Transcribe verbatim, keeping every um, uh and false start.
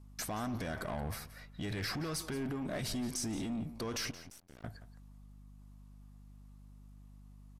Schwanberg auf. Ihre Schulausbildung erhielt sie in Deutschlandsberg.